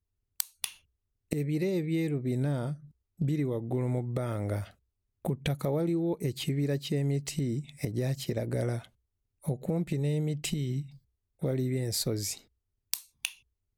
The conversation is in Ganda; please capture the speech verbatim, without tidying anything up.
Ebire ebyeru bina biri waggulu mu bbanga. Ku ttaka waliwo ekibira ky'emiti egya kiragala. Okumpi n'emiti waliwo ensozi.